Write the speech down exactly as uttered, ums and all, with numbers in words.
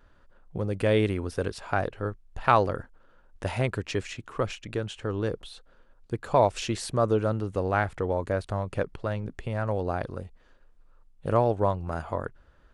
When the gaiety was at its height, her pallor, the handkerchief she crushed against her lips, the cough she smothered under the laughter while Gaston kept playing the piano lightly, it all wrung my heart.